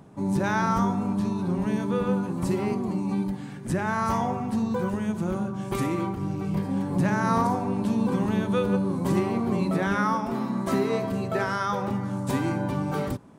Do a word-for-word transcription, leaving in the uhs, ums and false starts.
Down to the river, take me. Down to the river, take me. Down to the river, take me down, take me down.